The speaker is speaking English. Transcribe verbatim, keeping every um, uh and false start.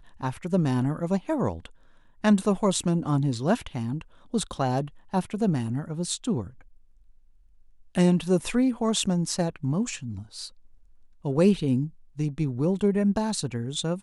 after the manner of a herald, and the horseman on his left hand was clad after the manner of a steward. And the three horsemen sat motionless, awaiting the bewildered ambassadors of